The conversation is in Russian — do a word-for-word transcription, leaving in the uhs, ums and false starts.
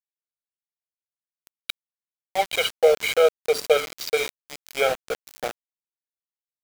Хочешь пообщаться с Алисой из Яндекса?